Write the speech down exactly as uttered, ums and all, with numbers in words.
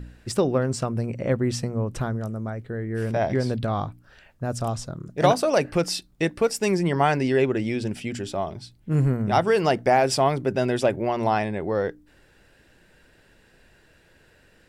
You still learn something every single time you're on the mic or you're in Facts. you're in the D A W. That's awesome. It and also like puts it puts things in your mind that you're able to use in future songs. Mm-hmm. You know, I've written like bad songs, but then there's like one line in it where